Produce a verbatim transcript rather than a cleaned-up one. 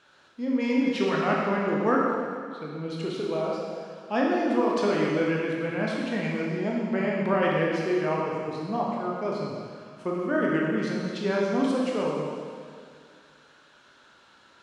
You mean that you are not going to work? Said the mistress at last. I may as well tell you that it has been ascertained that the young man bride had stayed out with was not her cousin, for the very good reason that she has no such relative.